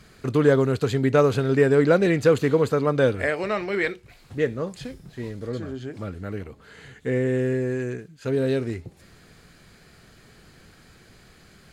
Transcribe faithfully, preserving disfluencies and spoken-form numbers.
Tertulia con nuestros invitados en el día de hoy. Lander Inchausti, ¿cómo estás, Lander? Eh, bueno, muy bien. Bien, ¿no? Sí. Sin problema. Sí, sí, sí. Vale, me alegro. Eh, Xabier Ayerdi.